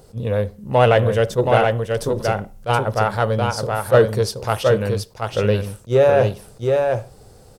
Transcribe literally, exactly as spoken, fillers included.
you know, my language, I talk my that, language, I talk that, that about having that, about focus, passion, focus, passion, belief. Yeah, belief. yeah.